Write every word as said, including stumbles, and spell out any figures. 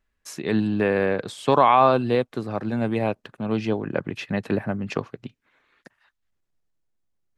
ال- السرعة اللي هي بتظهر لنا بيها التكنولوجيا والابليكيشنات اللي احنا بنشوفها دي.